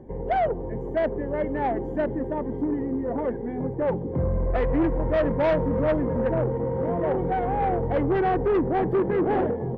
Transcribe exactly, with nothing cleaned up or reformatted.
Accept it right now. Accept this opportunity in your heart, man. Let's go. Hey, beautiful day. The balls and glories. Let's go. Let's go. Hey, win on three. One, two, three, one.